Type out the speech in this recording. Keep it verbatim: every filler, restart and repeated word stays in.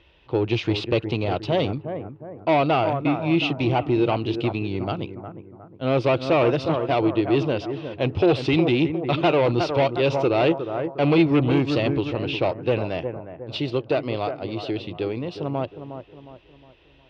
or just respecting our team, oh no, you, you should be happy that I'm just giving you money. And I was like, sorry, that's not how we do business. And poor Cindy, I had her on the spot yesterday, and we removed samples from a shop then and there. And she's looked at me like, are you seriously doing this? And I'm like,